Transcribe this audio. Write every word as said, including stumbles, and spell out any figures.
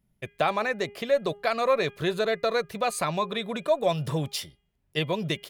କ୍ରେତାମାନେ ଦେଖିଲେ ଦୋକାନର ରେଫ୍ରିଜରେଟରରେ ଥିବା ସାମଗ୍ରୀଗୁଡ଼ିକ ଗନ୍ଧଉଛି ଏବଂ ଦେଖି